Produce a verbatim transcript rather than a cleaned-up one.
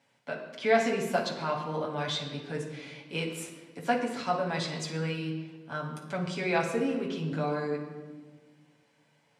But curiosity is such a powerful emotion because it's it's like this hub emotion. It's really, um, from curiosity, we can go